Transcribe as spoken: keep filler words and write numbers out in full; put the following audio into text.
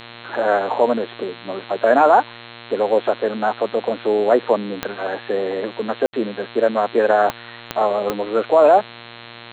eh, jóvenes que no les falta de nada, que luego se hacen una foto con su iPhone mientras, eh, no sé si mientras tiran una piedra a los Mossos de Escuadra,